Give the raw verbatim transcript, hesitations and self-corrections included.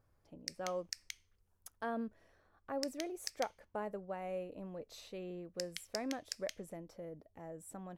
ten years old. Um, I was really struck by the way in which she was very much represented as someone